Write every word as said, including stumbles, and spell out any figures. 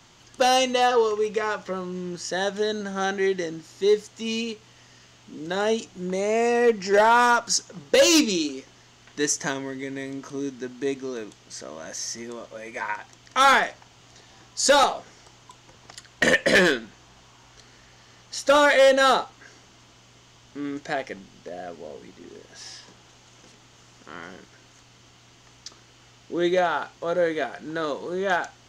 find out what we got from seven hundred fifty Nightmare Drops. Baby! This time we're going to include the big loot. So let's see what we got. Alright. So. Starting up. Mm, pack a dab while we do this. Alright. We got. What do we got? No, we got